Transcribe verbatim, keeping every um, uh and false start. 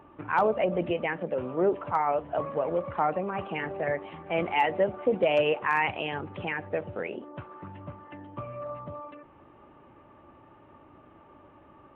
I was able to get down to the root cause of what was causing my cancer, and as of today, I am cancer-free.